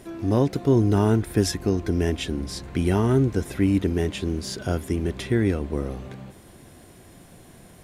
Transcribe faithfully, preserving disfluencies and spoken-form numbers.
multiple non-physical dimensions beyond the three dimensions of the material world.